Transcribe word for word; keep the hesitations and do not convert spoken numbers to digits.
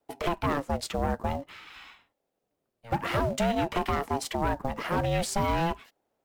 pick athletes to work with? How do you pick athletes to work with? How do you say,